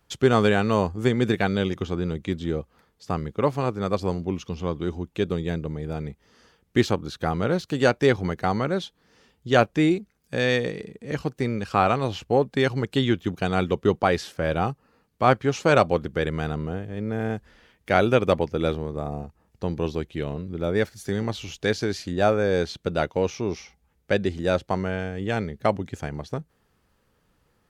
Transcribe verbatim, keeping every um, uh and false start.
Σπύρο Ανδριανό, Δημήτρη Κανέλη, Κωνσταντίνο Κίτζιο στα μικρόφωνα, την Ατάστα Δαμοπούλου στην κονσόλα του ήχου και τον Γιάννη τον Μεϊδάνη πίσω από τις κάμερες. Και γιατί έχουμε κάμερες? Γιατί ε, έχω την χαρά να σας πω ότι έχουμε και YouTube κανάλι το οποίο πάει σφαίρα. Πάει πιο σφαίρα από ό,τι περιμέναμε. Είναι καλύτερα τα αποτελέσματα των προσδοκιών. Δηλαδή αυτή τη στιγμή είμαστε στους τέσσερις χιλιάδες πεντακόσιους, πέντε χιλιάδες πάμε Γιάννη, κάπου εκεί θα είμαστε.